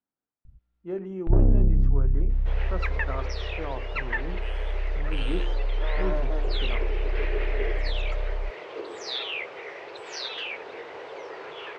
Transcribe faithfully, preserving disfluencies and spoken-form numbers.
Yal yiwen ad yettwali taṣeddart tiɣef-nni nnig-s ma yejbed kra.